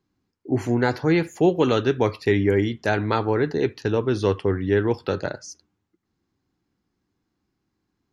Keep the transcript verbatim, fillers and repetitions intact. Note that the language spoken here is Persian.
عفونتهای فوق العاده باکتریایی در موارد ابتلا به ذات‌الریه رخ داده است.